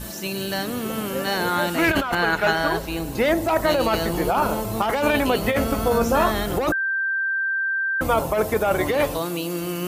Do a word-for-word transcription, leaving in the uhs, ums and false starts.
James ಸಾಕಣೆ ಮಾಡ್ತಿದ್ದೀರಾ? ಹಾಗಾದ್ರೆ ನಿಮ್ಮ ಜೇಮ್ಸ್ ಫೋನ್ ಬಳಕೆದಾರರಿಗೆ